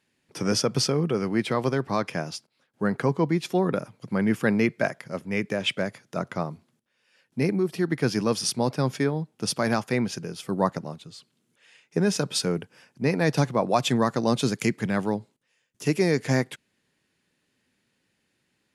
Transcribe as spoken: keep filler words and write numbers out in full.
to this episode of the We Travel There podcast. We're in Cocoa Beach, Florida, with my new friend Nate Beck of nate dash beck dot com. Nate moved here because he loves the small town feel, despite how famous it is for rocket launches. In this episode, Nate and I talk about watching rocket launches at Cape Canaveral, taking a kayak